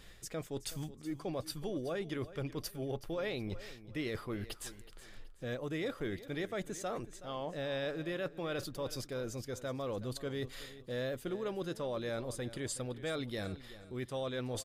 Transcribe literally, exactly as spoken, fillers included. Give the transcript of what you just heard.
Kan få tv- komma tvåa i gruppen på två poäng. Det är sjukt. Eh, och det är sjukt, men det är faktiskt sant. Ja. Eh, det är rätt många resultat som ska, som ska stämma då. Då ska vi eh, förlora mot Italien och sen kryssa mot Belgien. Och Italien måste